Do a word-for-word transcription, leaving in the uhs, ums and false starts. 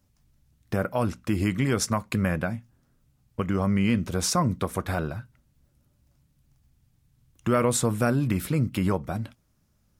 Det er alltid hyggelig å snakke med deg, og du har mye interessant å fortelle. Du er også veldig flink i jobben.